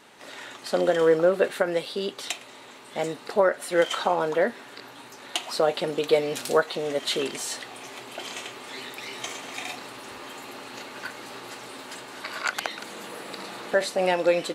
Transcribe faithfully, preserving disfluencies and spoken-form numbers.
So I'm going to remove it from the heat and pour it through a colander so I can begin working the cheese. First thing I'm going to